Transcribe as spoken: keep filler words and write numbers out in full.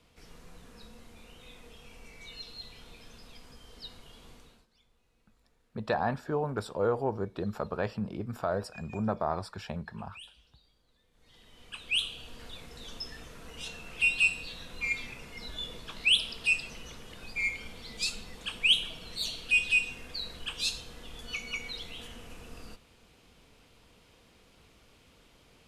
Mit der Einführung des Euro wird dem Verbrechen ebenfalls ein wunderbares Geschenk gemacht.